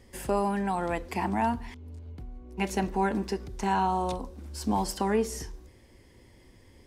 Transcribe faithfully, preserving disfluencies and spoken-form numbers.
phone or with camera. It's important to tell small stories.